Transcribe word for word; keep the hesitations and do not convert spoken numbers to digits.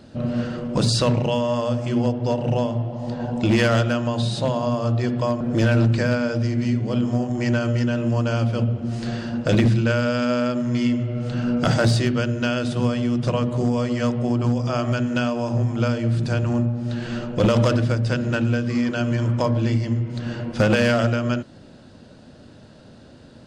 والسراء والضراء ليعلم الصادق من الكاذب والمؤمن من المنافق. ألف لام ميم. أحسب الناس أن يتركوا أن يقولوا آمنا وهم لا يفتنون ولقد فتنا الذين من قبلهم فليعلمن